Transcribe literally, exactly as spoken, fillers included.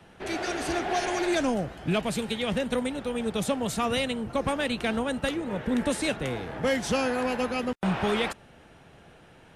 Quiñones en el cuadro boliviano. La pasión que llevas dentro, minuto a minuto. Somos A D N en Copa América noventa y uno punto siete. Beizaga va tocando.